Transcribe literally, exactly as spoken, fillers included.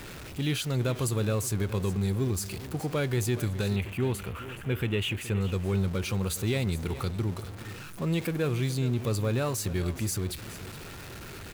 и лишь иногда позволял себе подобные вылазки, покупая газеты в дальних киосках, находящихся на довольно большом расстоянии друг от друга. Он никогда в жизни не позволял себе выписывать